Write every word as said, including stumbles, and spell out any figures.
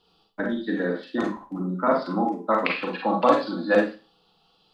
Водители систем коммуникации могут так вот щелчком пальцем взять